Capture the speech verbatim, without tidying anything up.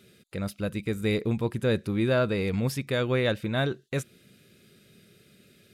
que nos platiques de un poquito de tu vida, de música, güey. Al final es